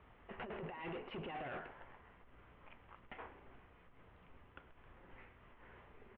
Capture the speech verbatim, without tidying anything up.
to put the bag together.